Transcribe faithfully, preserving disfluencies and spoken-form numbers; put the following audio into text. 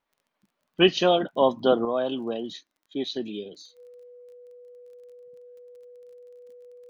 Pritchard of the Royal Welsh Fusiliers.